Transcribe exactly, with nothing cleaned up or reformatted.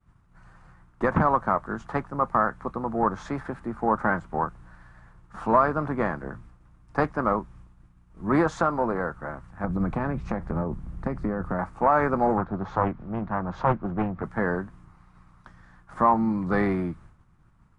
Get helicopters, take them apart, put them aboard a C fifty-four transport, fly them to Gander, take them out, reassemble the aircraft, have the mechanics check them out, take the aircraft, fly them over to the site. Meantime, the site was being prepared. From the